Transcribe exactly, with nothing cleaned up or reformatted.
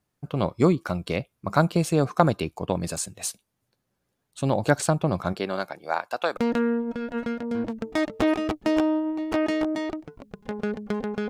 との良い関係、まあ、関係性を深めていくことを目指すんです。そのお客さんとの関係の中には、例えば